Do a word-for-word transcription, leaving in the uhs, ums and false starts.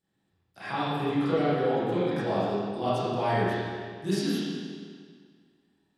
How have you cleared out your old equipment closet? Lots of buyers. This is